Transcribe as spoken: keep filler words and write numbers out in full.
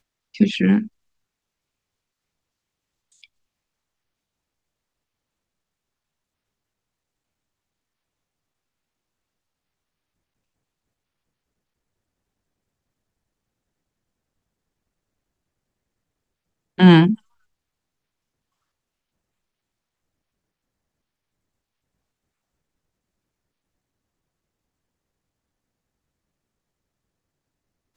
确实。嗯。